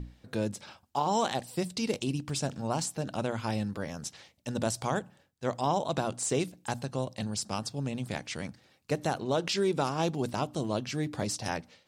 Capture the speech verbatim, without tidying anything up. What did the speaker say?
goods, all at fifty to eighty percent less than other high-end brands. And the best part? They're all about safe, ethical, and responsible manufacturing. Get that luxury vibe without the luxury price tag.